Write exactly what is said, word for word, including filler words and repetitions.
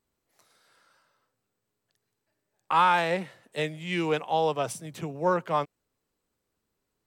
I and you and all of us need to work on